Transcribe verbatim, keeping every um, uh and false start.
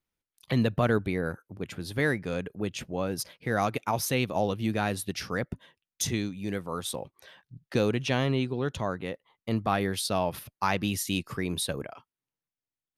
and the butterbeer, which was very good, which was here. I'll I'll save all of you guys the trip to Universal. Go to Giant Eagle or Target and buy yourself I B C cream soda.